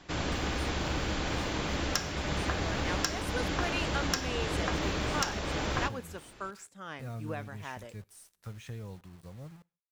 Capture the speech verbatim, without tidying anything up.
Now, this was pretty amazing because that was the first time you Yani ever had it. bisiklet tabii şey olduğu zaman